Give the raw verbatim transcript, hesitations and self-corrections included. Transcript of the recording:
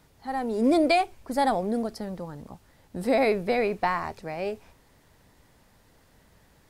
사람이 있는데 그 사람 없는 것처럼 행동하는 거. Very, very bad, right?